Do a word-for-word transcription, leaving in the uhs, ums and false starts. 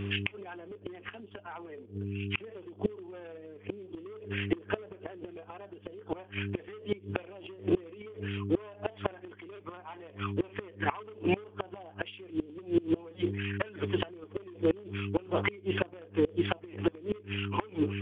حولي على مدة خمسة أعوام، ثلاثة ذكور واثنين إناث انقلبت عندما أراد سائقها تفادي دراجة نارية وأسفر انقلابها على وفاة عون مرتضى الشري من مواليد ألف وتسعمائة واثنين وثمانين والبقية إصابات إصابات بدنية هم